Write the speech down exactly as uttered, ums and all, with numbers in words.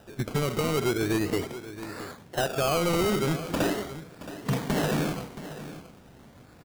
That's all.